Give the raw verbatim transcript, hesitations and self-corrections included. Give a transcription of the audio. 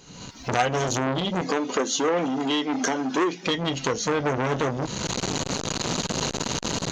Bei einer soliden Kompression hingegen kann durchgängig dasselbe Wörterbuch